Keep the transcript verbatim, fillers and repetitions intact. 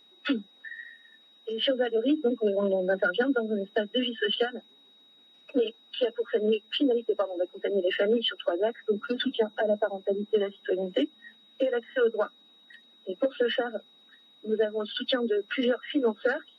Et sur Valoris, donc, on, on intervient dans un espace de vie sociale, mais qui a pour finalité pardon, d'accompagner les familles sur trois axes, donc le soutien à la parentalité et la citoyenneté, et l'accès aux droits. Et pour ce faire, nous avons le soutien de plusieurs financeurs qui